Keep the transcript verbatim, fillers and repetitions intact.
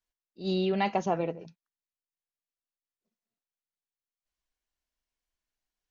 y una casa verde.